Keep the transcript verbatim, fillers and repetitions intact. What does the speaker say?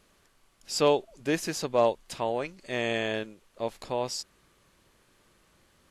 So this is about towing, and of course